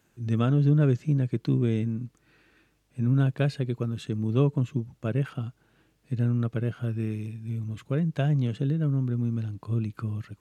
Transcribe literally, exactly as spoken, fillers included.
de manos de una vecina que tuve en, en una casa que cuando se mudó con su pareja, eran una pareja de, de unos cuarenta años, él era un hombre muy melancólico,